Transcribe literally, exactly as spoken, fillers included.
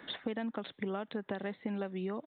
feren que els pilots aterressin l'avió